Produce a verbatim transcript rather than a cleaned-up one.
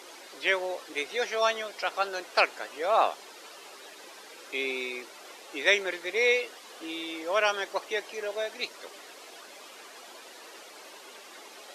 Llevo dieciocho años trabajando en Talca, llevaba. Y, y de ahí me retiré y ahora me cogí aquí lo que es Cristo.